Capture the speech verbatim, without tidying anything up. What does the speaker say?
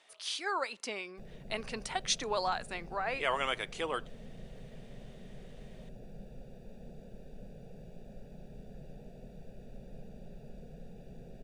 curating and contextualizing, right? Yeah, we're gonna make a killer.